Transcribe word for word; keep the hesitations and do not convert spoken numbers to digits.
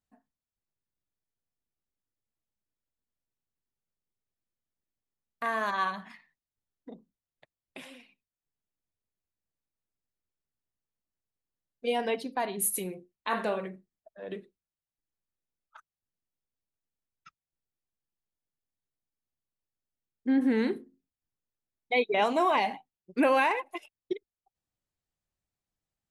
Ah, Meia-Noite em Paris, sim. Adoro. Adoro. Uhum. E aí, ela não é? Não é?